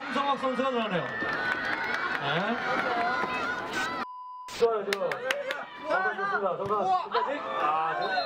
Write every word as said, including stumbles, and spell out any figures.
상황 선수가 나네요. 네. 좋아요, 좋아요. 정답 좋습니다. 정답 끝까지. 아,